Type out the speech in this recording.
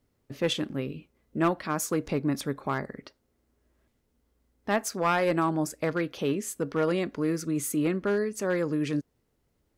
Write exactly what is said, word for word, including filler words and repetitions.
efficiently, no costly pigments required. That's why in almost every case, the brilliant blues we see in birds are illusions.